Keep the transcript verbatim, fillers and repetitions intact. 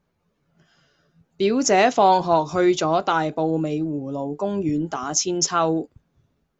表姐放學去左大埔美湖路公園打韆鞦